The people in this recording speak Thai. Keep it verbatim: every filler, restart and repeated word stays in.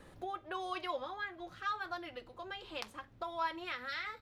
กูดูอยู่เมื่อวานกูเข้ามาตอนดึกๆกูก็ไม่เห็นสักตัวเนี่ยฮะ